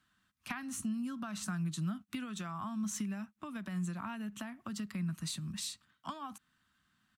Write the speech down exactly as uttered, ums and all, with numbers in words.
Kendisinin yıl başlangıcını bir Ocağı almasıyla bu ve benzeri adetler Ocak ayına taşınmış. on altı